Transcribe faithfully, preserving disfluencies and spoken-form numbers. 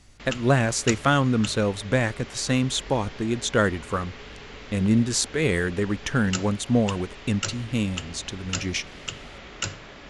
At last they found themselves back at the same spot they had started from, and in despair they returned once more with empty hands to the magician.